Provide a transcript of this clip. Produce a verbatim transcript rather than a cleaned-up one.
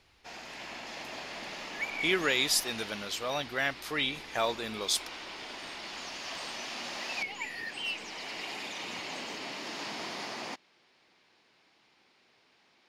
He raced in the Venezuelan Grand Prix held in Los